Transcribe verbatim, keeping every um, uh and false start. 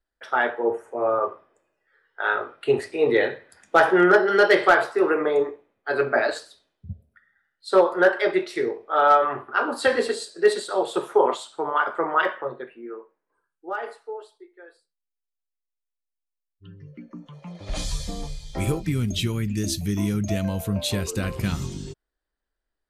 type of uh, uh, King's Indian, but not, not a five still remain as the best. So not F D two. Um, I would say this is this is also forced from my from my point of view. Why it's forced? Because we hope you enjoyed this video demo from chess dot com.